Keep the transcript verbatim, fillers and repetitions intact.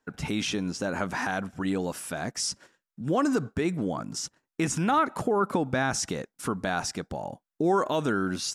adaptations that have had real effects. One of the big ones is not Kuroko Basket for basketball or others